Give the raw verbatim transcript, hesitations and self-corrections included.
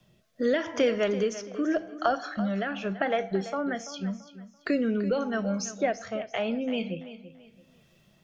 L'Artevelde School offre une large palette de formations que nous nous bornerons ci-après à énumérer.